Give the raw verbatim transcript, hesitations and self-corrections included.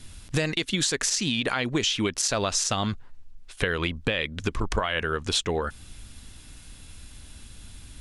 Then if you succeed, I wish you would sell us some," fairly begged the proprietor of the store.